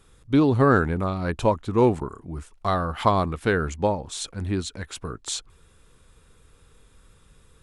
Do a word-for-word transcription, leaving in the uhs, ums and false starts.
Bill Hearn and I talked it over with our Hahn Affairs boss and his experts.